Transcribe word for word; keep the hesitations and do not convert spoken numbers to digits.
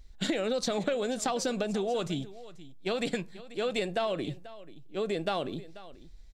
有人说陈慧文是超生本土卧体，有点有点道理，有点道理。